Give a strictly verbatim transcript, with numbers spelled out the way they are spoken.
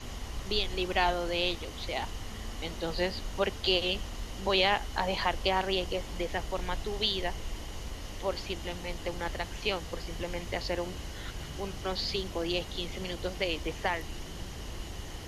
bien librado de ello, o sea, entonces, ¿por qué voy a, a dejar que arriesgues de esa forma tu vida por simplemente una atracción, por simplemente hacer un, unos cinco diez quince minutos de, de salto?